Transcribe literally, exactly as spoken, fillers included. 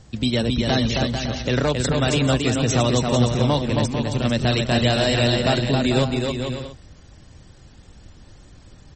Villa de Pitanya, el rock submarino que este sábado confirmó que la estructura metálica hallada era el barco hundido